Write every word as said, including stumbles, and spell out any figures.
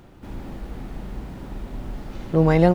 รู้ไหมเรื่อง